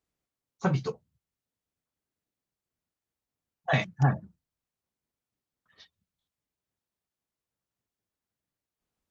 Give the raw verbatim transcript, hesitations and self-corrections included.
ハビト。はい、はい。